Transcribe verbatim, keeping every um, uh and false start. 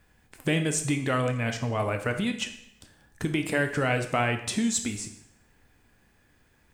Famous Dean Darling National Wildlife Refuge could be characterized by two species.